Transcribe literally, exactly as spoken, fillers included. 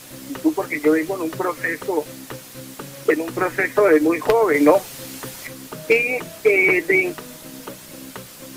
porque yo vengo en un proceso, en un proceso de muy joven, ¿no? Y eh, de